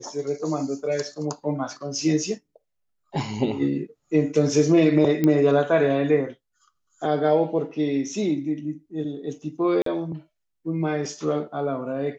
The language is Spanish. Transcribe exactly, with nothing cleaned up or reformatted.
estoy retomando otra vez como con más conciencia. Eh, entonces me, me, me di a la tarea de leer a Gabo porque sí, el, el, el tipo era un, un maestro a, a la hora de,